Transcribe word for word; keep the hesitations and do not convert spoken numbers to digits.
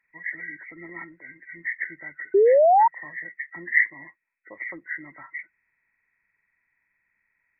Also lead from the landing into two bedrooms, a closet and a small but functional bathroom.